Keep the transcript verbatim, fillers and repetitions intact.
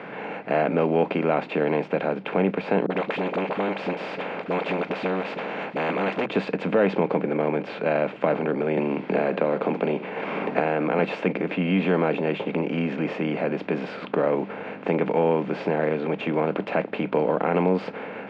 Uh, Milwaukee last year announced that had a twenty percent reduction in gun crime since launching with the service. Um, and I think just it's a very small company at the moment, uh, five hundred million dollars uh, company. Um, and I just think if you use your imagination, you can easily see how this business will grow. Think of all the scenarios in which you want to protect people or animals.